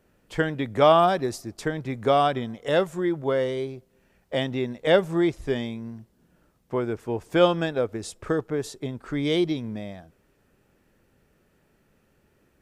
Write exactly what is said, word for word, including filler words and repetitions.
Turn to God is to turn to God in every way and in everything for the fulfillment of His purpose in creating man.